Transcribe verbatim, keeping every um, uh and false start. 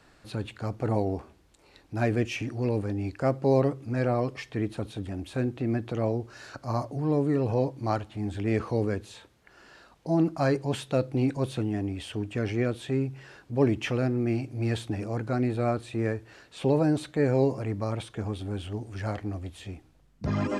dvadsať kaprov. Najväčší ulovený kapor meral štyridsaťsedem centimetrov a ulovil ho Martin Zliechovec. On aj ostatní ocenení súťažiaci boli členmi miestnej organizácie Slovenského rybárskeho zväzu v Žarnovici.